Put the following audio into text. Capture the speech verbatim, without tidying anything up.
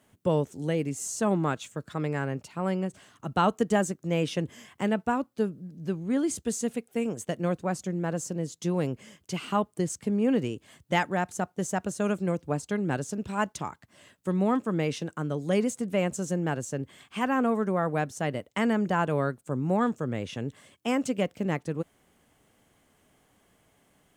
both ladies so much for coming on and telling us about the designation and about the the really specific things that Northwestern Medicine is doing to help this community. That wraps up this episode of Northwestern Medicine Pod Talk. For more information on the latest advances in medicine, head on over to our website at n m dot org for more information and to get connected with